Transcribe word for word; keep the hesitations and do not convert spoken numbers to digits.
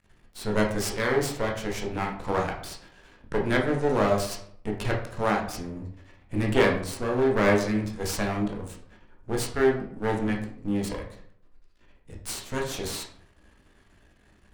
so that the scary structure should not collapse. But nevertheless, it kept collapsing, and again slowly rising to the sound of whispered rhythmic music. It stretches